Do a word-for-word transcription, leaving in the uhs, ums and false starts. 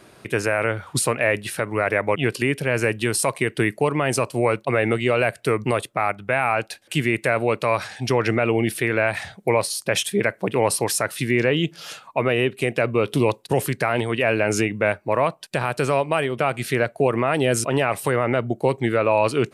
kétezer-huszonegy februárjában jött létre, ez egy szakértői kormányzat volt, amely mögé a legtöbb nagy párt beállt. Kivétel volt a Giorgia Meloni-féle olasz testvérek vagy Olaszország fivérei, amely egyébként ebből tudott profitálni, hogy ellenzékbe maradt. Tehát ez a Mario Draghi-féle kormány, ez a nyár folyamán megbukott, mivel az öt